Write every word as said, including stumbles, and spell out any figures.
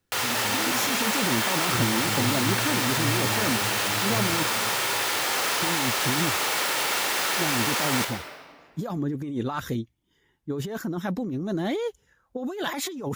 其实这种道长很明显的，一看你就是没有事嘛，要么给你评论，让你就待一天，要么就给你拉黑。有些可能还不明白呢，哎，我未来是有